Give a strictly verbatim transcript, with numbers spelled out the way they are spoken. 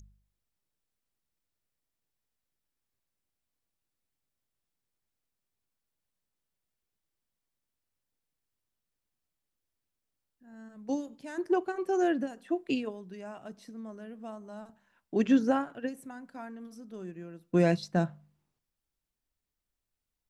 Ha, bu kent lokantaları da çok iyi oldu ya açılmaları valla. Ucuza resmen karnımızı doyuruyoruz bu yaşta.